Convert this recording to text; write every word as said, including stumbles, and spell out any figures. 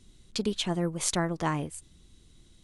at each other with startled eyes.